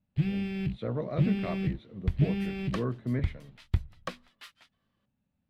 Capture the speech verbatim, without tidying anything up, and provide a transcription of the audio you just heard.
Several other copies of the portrait were commissioned.